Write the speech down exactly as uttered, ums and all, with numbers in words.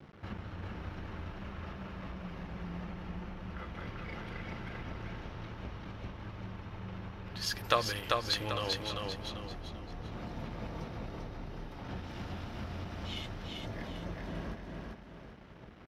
Tá bem, tá bem, não, não, não.